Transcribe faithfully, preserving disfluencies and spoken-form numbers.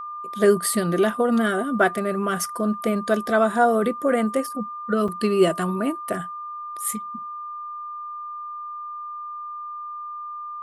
reducción de la jornada va a tener más contento al trabajador y por ende su productividad aumenta. Sí.